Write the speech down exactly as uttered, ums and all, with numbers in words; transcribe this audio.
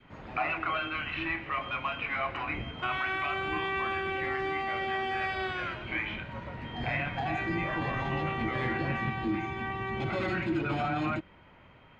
I am Commander Rishi from the Montreal Police. I'm responsible for the security of this demonstration. I am sitting here for a moment to your attention, please. According to the dialogue